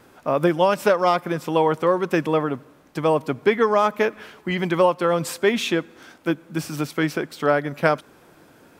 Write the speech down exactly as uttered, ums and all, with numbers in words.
Uh, they launched that rocket into low Earth orbit. They delivered a, developed a bigger rocket. We even developed our own spaceship. That, this is a SpaceX Dragon capsule.